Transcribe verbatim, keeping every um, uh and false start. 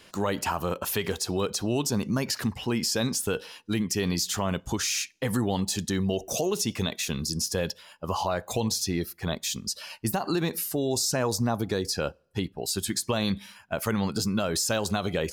great to have a, a figure to work towards. And it makes complete sense that LinkedIn is trying to push everyone to do more quality connections instead of a higher quantity of connections. Is that limit for Sales Navigator people? So to explain, uh, for anyone that doesn't know, Sales Navigator